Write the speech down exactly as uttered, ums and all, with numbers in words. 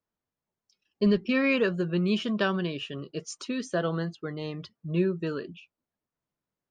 In the period of the Venetian domination its two settlements were named New Village.